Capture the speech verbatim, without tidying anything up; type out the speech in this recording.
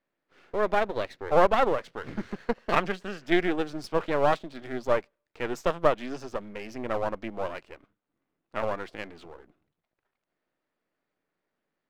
Or a Bible expert. Or a Bible expert. I'm just this dude who lives in Spokane, Washington, who's like, okay, this stuff about Jesus is amazing, and I want to be more like him. I want to understand his word.